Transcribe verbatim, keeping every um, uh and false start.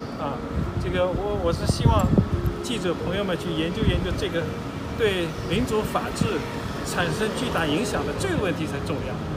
啊，这个我我是希望记者朋友们去研究研究这个对民主法治产生巨大影响的这个问题才重要。